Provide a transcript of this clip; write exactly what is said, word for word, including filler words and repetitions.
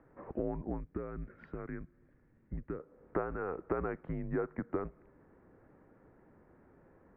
on, on tämän sarjan, mitä tänään, tänäänkin jatketaan.